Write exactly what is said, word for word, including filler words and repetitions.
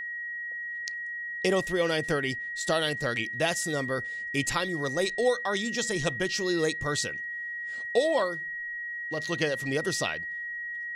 eight oh three oh nine thirty, star nine thirty. That's the number. A time you were late, or are you just a habitually late person? Or, let's look at it from the other side.